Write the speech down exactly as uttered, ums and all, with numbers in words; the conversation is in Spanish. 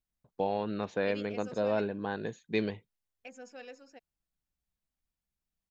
Japón, no sé, me Eri, he eso encontrado suele, alemanes. Dime. eso suele suceder.